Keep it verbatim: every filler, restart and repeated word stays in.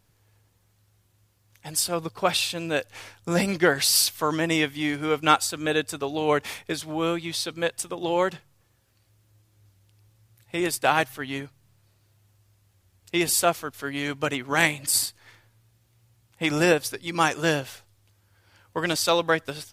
And so the question that lingers for many of you who have not submitted to the Lord is, will you submit to the Lord? He has died for you. He has suffered for you, but He reigns. He lives that you might live. We're going to celebrate the